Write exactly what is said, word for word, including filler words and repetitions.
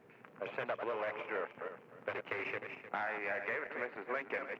I sent up a little extra medication. I uh, gave it to Missus Lincoln.